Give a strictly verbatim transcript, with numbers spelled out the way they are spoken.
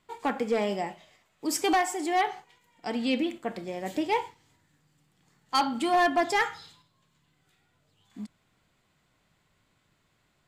Cut जाएगा। उसके बाद से जो है और ये भी कट जाएगा, ठीक है। अब जो है बचा